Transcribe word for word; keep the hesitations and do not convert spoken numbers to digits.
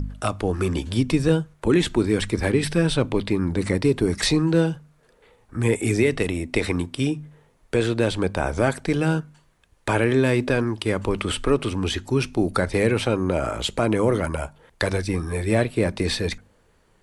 Από Μινιγκίτιδα, πολύ σπουδαίος κιθαρίστας από την δεκαετία του εξήντα, με ιδιαίτερη τεχνική, παίζοντας με τα δάχτυλα. Παράλληλα ήταν και από τους πρώτους μουσικούς που καθιέρωσαν να σπάνε όργανα κατά τη διάρκεια της